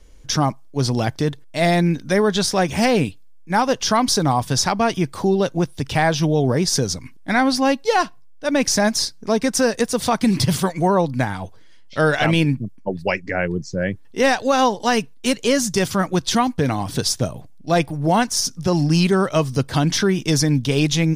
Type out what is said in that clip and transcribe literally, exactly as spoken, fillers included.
Trump was elected. And they were just like, hey, now that Trump's in office, how about you cool it with the casual racism? And I was like, yeah, that makes sense. Like, it's a it's a fucking different world now. Or, I mean, a white guy would say. Yeah, well, like, it is different with Trump in office, though. Like, once the leader of the country is engaging